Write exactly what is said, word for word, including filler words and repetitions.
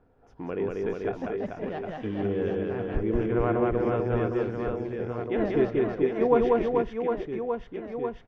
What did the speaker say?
Maria, Maria, Maria, Maria, podíamos gravar uma eu acho que eu acho que eu acho que eu acho que eu acho que eu acho